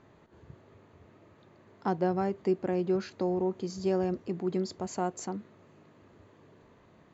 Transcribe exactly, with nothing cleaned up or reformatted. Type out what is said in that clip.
а давай ты пройдешь что уроки сделаем и будем спасаться